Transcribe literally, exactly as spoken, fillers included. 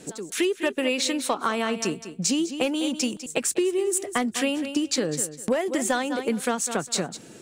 Free preparation for I I T, J E E T, experienced and trained teachers, well-designed infrastructure.